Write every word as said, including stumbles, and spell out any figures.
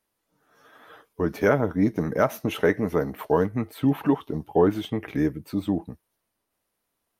Voltaire riet im ersten Schrecken seinen Freunden, Zuflucht im preußischen Kleve zu suchen.